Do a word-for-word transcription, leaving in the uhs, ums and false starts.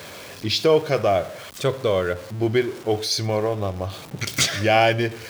İşte o kadar. Çok doğru. Bu bir oksimoron ama. Yani